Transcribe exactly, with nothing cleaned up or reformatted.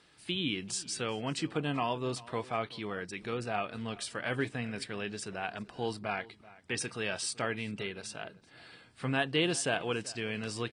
feeds. So once you put in all of those profile keywords, it goes out and looks for everything that's related to that and pulls back basically a starting data set. From that data set, what it's doing is looking